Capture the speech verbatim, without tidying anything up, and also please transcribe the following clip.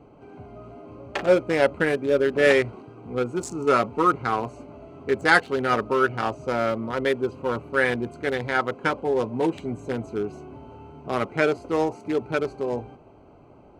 Another thing I printed the other day was this is a birdhouse. It's actually not a birdhouse. Um, I made this for a friend. It's going to have a couple of motion sensors on a pedestal, steel pedestal